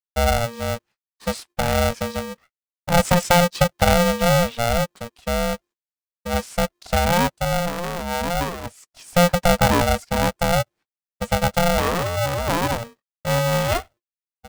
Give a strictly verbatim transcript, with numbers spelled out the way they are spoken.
suspensos. Você sente tão de um jeito que você quer mais, que você quer mais, que você quer mais.